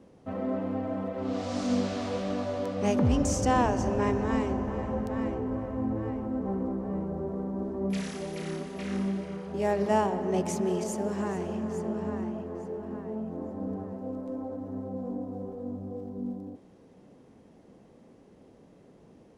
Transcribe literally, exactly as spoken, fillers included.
Like pink stars in my mind. Your love makes me so high, so high, so high.